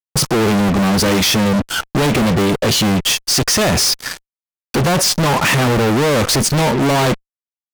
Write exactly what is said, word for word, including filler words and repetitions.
sporting organisation, we're going to be a huge success. But that's not how it all works. It's not like